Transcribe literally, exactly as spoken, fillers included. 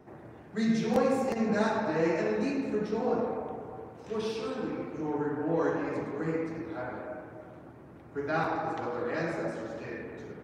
Rejoice in that day and leap for joy, for surely your reward is great in heaven. For that is what their ancestors did